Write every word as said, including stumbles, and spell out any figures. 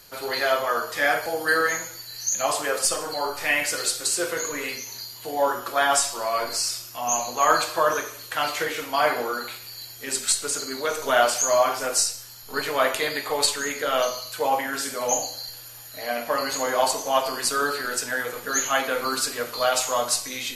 where we have our tadpole rearing, and also we have several more tanks that are specifically for glass frogs. Um, a large part of the concentration of my work is specifically with glass frogs. That's originally why I came to Costa Rica twelve years ago, and part of the reason why we also bought the reserve here. It's an area with a very high diversity of glass frog species.